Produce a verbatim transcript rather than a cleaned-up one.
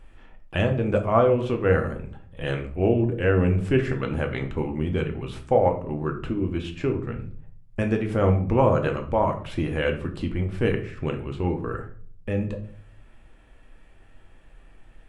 and in the Isles of Arran, an old Arran fisherman having told me that it was fought over two of his children, and that he found blood in a box he had for keeping fish when it was over, and